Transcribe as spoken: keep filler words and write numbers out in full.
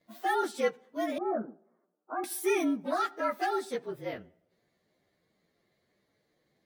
fellowship with him. Our sin blocked our fellowship with him.